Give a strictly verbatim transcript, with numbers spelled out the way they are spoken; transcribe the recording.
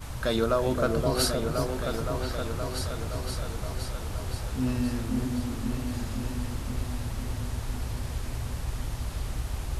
Cayó la boca, cayó la boca, cayó la boca, cayó la boca, cayó la boca.